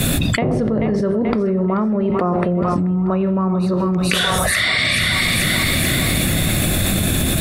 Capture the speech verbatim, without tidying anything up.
Как зовут твою маму и папу? Мою маму зовут...